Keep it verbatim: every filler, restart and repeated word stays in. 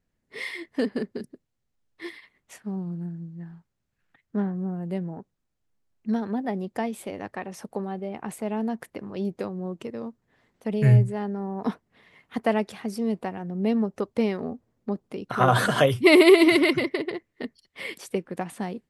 そうなんだ。まあまあ、でも、まあまだにかい生だからそこまで焦らなくてもいいと思うけど、とりあえええ。ずあの、働き始めたらあのメモとペンを持っていくあ、ように はい。してください。